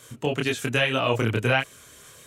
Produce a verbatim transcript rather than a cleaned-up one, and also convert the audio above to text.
Poppetjes verdelen over de bedrijf.